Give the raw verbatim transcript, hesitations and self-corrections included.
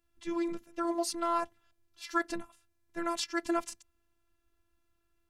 doing, the, they're almost not strict enough. They're not strict enough to